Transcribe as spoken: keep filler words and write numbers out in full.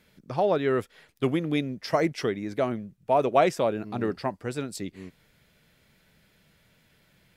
The whole idea of the win-win trade treaty is going by the wayside in, mm. under a Trump presidency. Mm.